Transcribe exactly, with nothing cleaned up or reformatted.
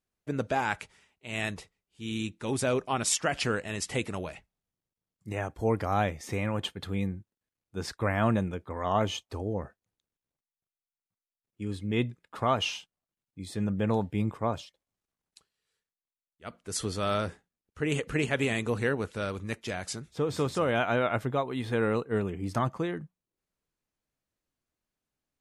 in the back, and he goes out on a stretcher and is taken away. Yeah, poor guy, sandwiched between this ground and the garage door. He was mid-crush. He's in the middle of being crushed. Yep, this was a pretty pretty heavy angle here with uh, with Nick Jackson. So so sorry, I I forgot what you said earlier. He's not cleared?